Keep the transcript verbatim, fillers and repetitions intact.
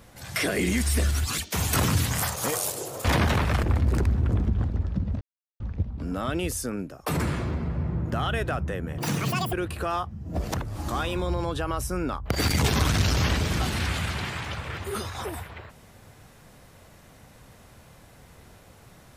返り討ちだ。え、何すんだ。誰だてめえ。する気か。買い物の邪魔すんな。